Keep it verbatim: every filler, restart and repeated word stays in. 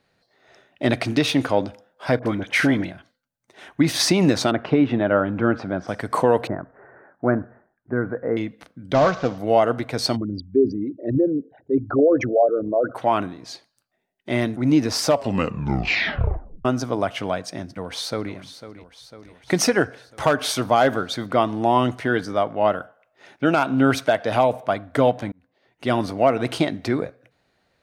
and a condition called hyponatremia. We've seen this on occasion at our endurance events like a coral camp, when there's a dearth of water because someone is busy, and then they gorge water in large quantities. And we need to supplement this. Tons of electrolytes and or sodium. sodium. Consider parched survivors who've gone long periods without water. They're not nursed back to health by gulping gallons of water. They can't do it.